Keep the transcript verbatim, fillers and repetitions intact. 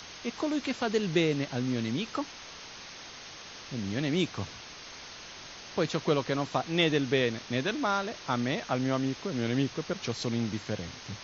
E colui che fa del bene al mio nemico è il mio nemico. Poi c'è quello che non fa né del bene né del male a me, al mio amico e al mio nemico, e perciò sono indifferenti.